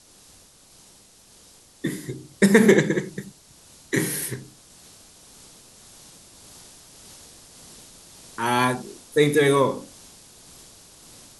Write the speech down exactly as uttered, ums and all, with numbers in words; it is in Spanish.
Ah, te entregó.